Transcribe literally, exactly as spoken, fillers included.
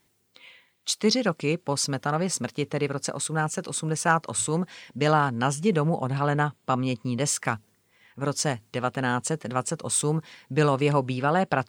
Čtyři roky po Smetanově smrti, tedy v roce osmnáct set osmdesát osm, byla na zdi domu odhalena pamětní deska. V roce devatenáct set dvacet osm bylo v jeho bývalé pracovně